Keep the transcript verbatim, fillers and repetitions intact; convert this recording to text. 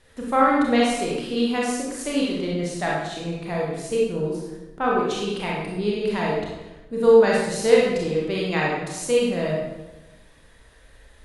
The foreign domestic, he has succeeded in establishing a code of signals by which he can communicate, with almost a certainty of being able to see her.